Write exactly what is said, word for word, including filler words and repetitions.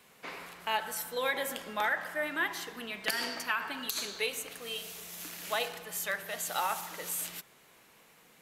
Uh, this floor doesn't mark very much. When you're done tapping, you can basically wipe the surface off because